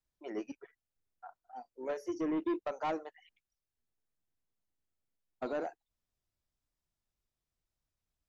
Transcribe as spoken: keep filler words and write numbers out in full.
मिलेगी। वैसी जलेबी बंगाल में नहीं। अगर